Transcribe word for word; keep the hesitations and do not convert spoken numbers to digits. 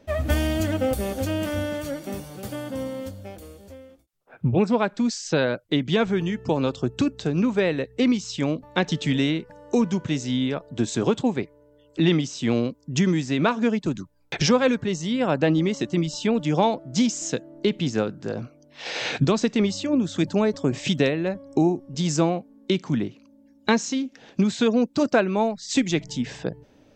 Bonjour à tous et bienvenue pour notre toute nouvelle émission intitulée « Au doux plaisir de se retrouver », l'émission du musée Marguerite Audoux. J'aurai le plaisir d'animer cette émission durant dix épisodes. Dans cette émission, nous souhaitons être fidèles aux dix ans écoulés. Ainsi, nous serons totalement subjectifs